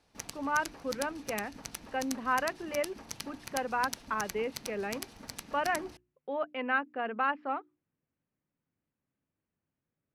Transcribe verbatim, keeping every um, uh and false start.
कुमार खुर्रमकेँ कन्धारक लेल कूच करबाक आदेश कयलनि, परञ्च ओ एना करबासँ